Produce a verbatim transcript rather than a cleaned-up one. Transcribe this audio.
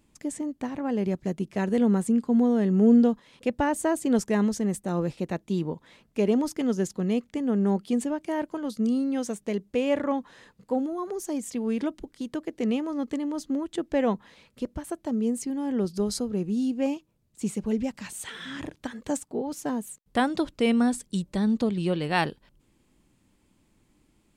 que sentar, Valeria, a platicar de lo más incómodo del mundo. ¿Qué pasa si nos quedamos en estado vegetativo? ¿Queremos que nos desconecten o no? ¿Quién se va a quedar con los niños? ¿Hasta el perro? ¿Cómo vamos a distribuir lo poquito que tenemos? No tenemos mucho, pero ¿qué pasa también si uno de los dos sobrevive? Si se vuelve a casar, tantas cosas. Tantos temas y tanto lío legal.